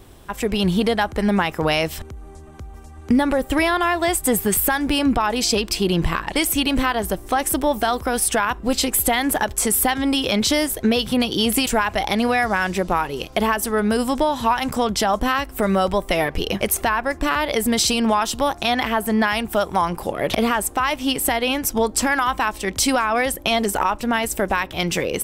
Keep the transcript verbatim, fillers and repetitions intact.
after being heated up in the microwave. Number three on our list is the Sunbeam body-shaped heating pad. This heating pad has a flexible Velcro strap which extends up to seventy inches, making it easy to wrap it anywhere around your body. It has a removable hot and cold gel pack for mobile therapy. Its fabric pad is machine washable and it has a nine foot long cord. It has five heat settings, will turn off after two hours, and is optimized for back injuries.